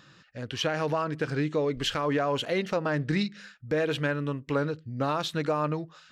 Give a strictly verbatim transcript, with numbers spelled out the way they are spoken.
En toen zei Helwani tegen Rico, ik beschouw jou als een van mijn drie baddest men on the planet, naast Ngannou.